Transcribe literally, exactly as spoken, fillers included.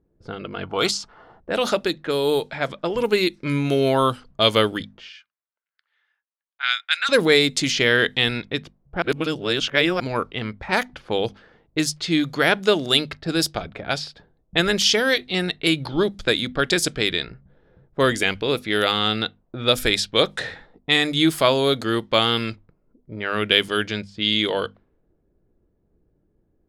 sound of my voice. That'll help it go have a little bit more of a reach. Uh, another way to share, and it's probably a lot more impactful, is to grab the link to this podcast and then share it in a group that you participate in. For example, if you're on the Facebook and you follow a group on neurodivergency or